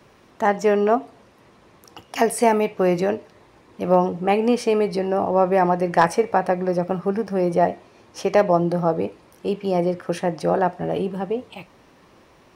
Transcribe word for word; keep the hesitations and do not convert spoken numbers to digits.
তার জন্য ক্যালসিয়ামের প্রয়োজন এবং ম্যাগনেসিয়ামের জন্য অভাবে আমাদের গাছের পাতাগুলো যখন হলুদ হয়ে যায় সেটা বন্ধ হবে। এই পেঁয়াজের খোসার জল আপনারা এইভাবে এক